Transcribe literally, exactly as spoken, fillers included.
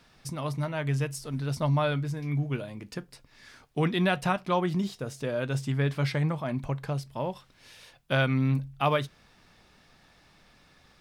bisschen auseinandergesetzt und das nochmal ein bisschen in Google eingetippt. Und in der Tat glaube ich nicht, dass, der, dass die Welt wahrscheinlich noch einen Podcast braucht. Ähm, aber ich